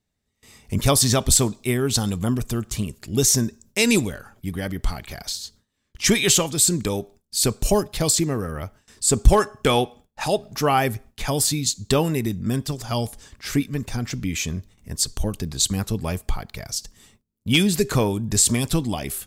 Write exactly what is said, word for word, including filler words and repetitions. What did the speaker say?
And Kelsey's episode airs on November thirteenth. Listen anywhere you grab your podcasts. Treat yourself to some dope. Support Kelsey Moreira. Support dope. Help drive Kelsey's donated mental health treatment contribution and support the Dismantled Life podcast. Use the code Dismantled Life